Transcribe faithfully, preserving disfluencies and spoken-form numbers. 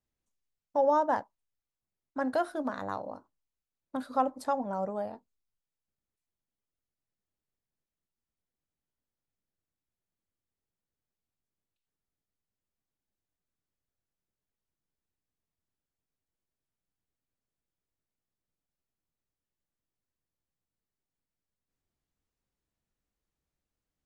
เพราะว่าแบบมันก็คือหมาเราอะมันคือความรับผิดชอบของเราด้วยอะ